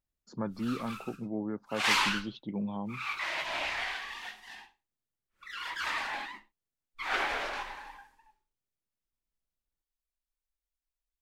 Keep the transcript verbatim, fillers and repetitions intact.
Lass mal die angucken, wo wir Freitag die Besichtigung haben.